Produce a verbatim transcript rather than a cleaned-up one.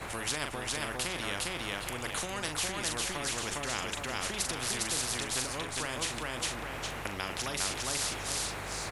For example, for example, in Arcadia, Arcadia, when the corn and trees were parched with drought, the priest of Zeus, an oak branch, branch, and Mount Lycaeus.